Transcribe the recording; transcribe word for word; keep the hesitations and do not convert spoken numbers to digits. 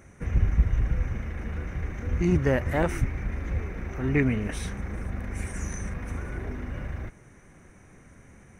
E D F Luminous.